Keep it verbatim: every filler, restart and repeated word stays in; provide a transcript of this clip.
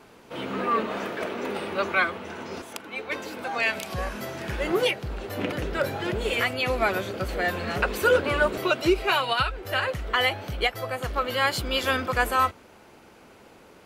Dobra. Nie będziesz to moja mina. Nie, to, to nie jest. A nie uważasz, że to twoja mina? Absolutnie, no podjechałam, tak? Ale jak pokaza powiedziałaś mi, żebym pokazała